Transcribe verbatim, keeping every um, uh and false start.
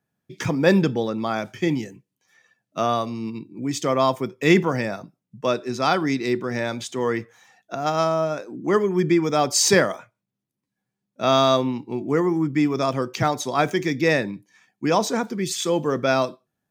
commendable, in my opinion. Um, we start off with Abraham, but as I read Abraham's story, uh, where would we be without Sarah? Um, where would we be without her counsel? I think, again, we also have to be sober about